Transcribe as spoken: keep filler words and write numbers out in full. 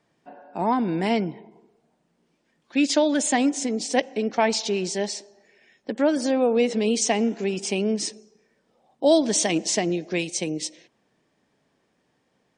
Amen. Greet all the saints in, in Christ Jesus. The brothers who are with me send greetings. All the saints send you greetings.